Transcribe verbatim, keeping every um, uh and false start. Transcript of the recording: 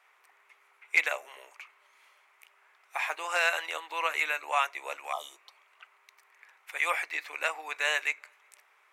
إلى أمور، أحدها أن ينظر إلى الوعد والوعيد فيحدث له ذلك